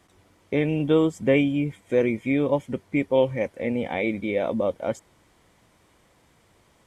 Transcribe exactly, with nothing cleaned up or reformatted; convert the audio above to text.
In those days very few of the people had any idea about us.